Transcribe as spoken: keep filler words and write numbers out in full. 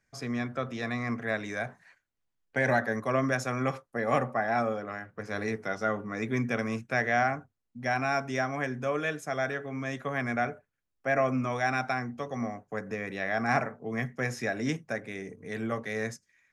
conocimiento tienen en realidad, pero acá en Colombia son los peor pagados de los especialistas. O sea, un médico internista acá gana, digamos, el doble del salario que un médico general, pero no gana tanto como pues debería ganar un especialista, que es lo que es